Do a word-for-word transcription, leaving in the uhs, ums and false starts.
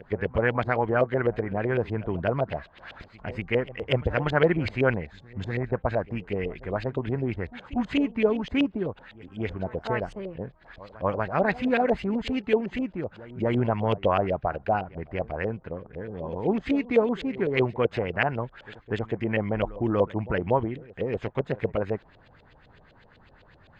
que te pones más agobiado que el veterinario de ciento uno dálmatas. Así que empezamos a ver visiones. No sé si te pasa a ti, que, que vas a ir conduciendo y dices, un sitio, un sitio, y es una cochera. ¿eh? Ahora sí, ahora sí, un sitio, un sitio, y hay una moto ahí aparcada, metida para adentro. ¿eh? Un sitio, un sitio, y hay un coche enano, de esos que tienen menos culo que un Playmobil, ¿eh? Esos coches que parece